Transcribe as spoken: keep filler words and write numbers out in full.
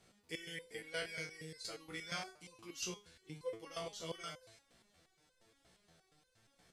en el área de salubridad. Incluso incorporamos ahora